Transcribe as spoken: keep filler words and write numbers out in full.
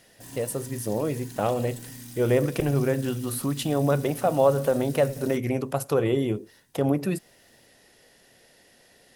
ter essas visões e tal, né? Eu lembro que no Rio Grande do Sul tinha uma bem famosa também, que era do Negrinho do Pastoreio, que é muito